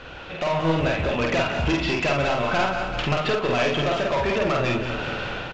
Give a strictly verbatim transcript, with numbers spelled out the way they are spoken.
to hơn này, cộng với cả vị trí camera nó khác. Mặt trước của máy chúng ta sẽ có kích thước màn hình